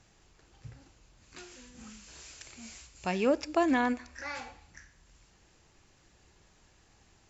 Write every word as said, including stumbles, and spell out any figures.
поет банан